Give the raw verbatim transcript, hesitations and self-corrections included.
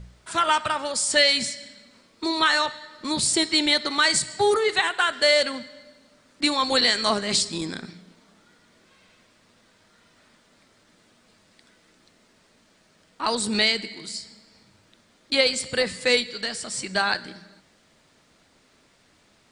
Falar para vocês no maior, no sentimento mais puro e verdadeiro de uma mulher nordestina. Aos médicos e ex-prefeito dessa cidade,